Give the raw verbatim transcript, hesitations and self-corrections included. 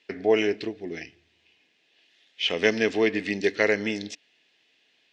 bolile trupului și avem nevoie de vindecarea minții.